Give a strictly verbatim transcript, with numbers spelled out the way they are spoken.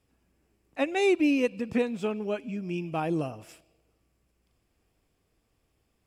And maybe it depends on what you mean by love.